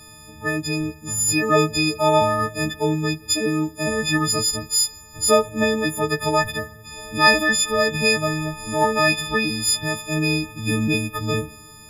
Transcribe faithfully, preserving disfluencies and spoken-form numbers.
Rating zero D R and only two energy resistance. Sub mainly for the collector. Neither Strike Haven nor Night Freeze have any unique loot.